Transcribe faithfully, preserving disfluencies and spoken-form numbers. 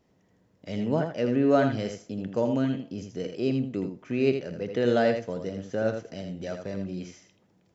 and what everyone has in common is the aim to create a better life for themselves and their families